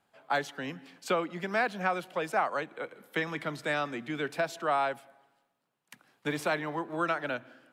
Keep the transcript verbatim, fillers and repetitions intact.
ice cream. So you can imagine how this plays out, right? A family comes down, they do their test drive. They decide, you know, we're, we're not gonna